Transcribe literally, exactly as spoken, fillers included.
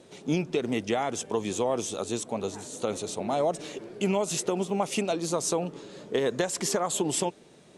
intermediários, provisórios, às vezes quando as distâncias são maiores, e nós estamos numa finalização é, dessa que será a solução.